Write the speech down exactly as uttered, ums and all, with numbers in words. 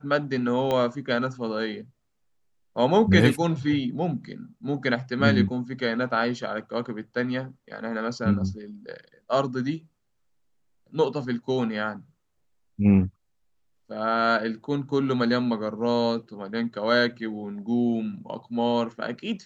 مادي ان هو في كائنات فضائية. هو ممكن ماشي. يكون في ممكن ممكن احتمال مم. يكون في كائنات عايشة على الكواكب التانية. يعني احنا مثلا مم. اصل ال- الارض دي نقطة في الكون يعني. مم. فالكون كله مليان مجرات ومليان كواكب ونجوم وأقمار، فأكيد